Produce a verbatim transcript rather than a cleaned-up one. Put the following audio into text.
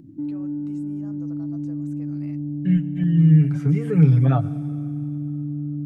京ディズニーランドとかになっちゃいますけどね。うん、そうディズニーは